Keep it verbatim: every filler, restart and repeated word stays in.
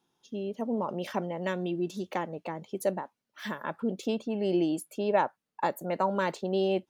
ที่ถ้าคุณหมอมีคำแนะนำมีวิธีการในการที่จะแบบหาพื้นที่ที่ release ที่แบบอาจจะไม่ต้องมาที่นี่